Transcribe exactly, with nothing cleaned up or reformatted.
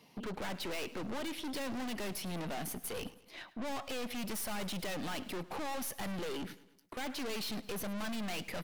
people graduate, but what if you don't want to go to university? What if you decide you don't like your course and leave? Graduation is a moneymaker